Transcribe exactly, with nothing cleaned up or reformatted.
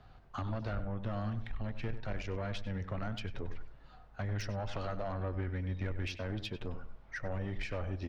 اما در مورد آنها که تجربهش نمی کنند چطور؟ اگر شما فقط آن را ببینید یا بشنوید چطور؟ شما یک شاهدید.